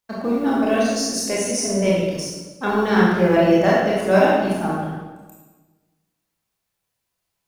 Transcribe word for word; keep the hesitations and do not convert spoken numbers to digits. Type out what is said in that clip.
Acull nombroses espècies endèmiques, amb una àmplia varietat de flora i fauna.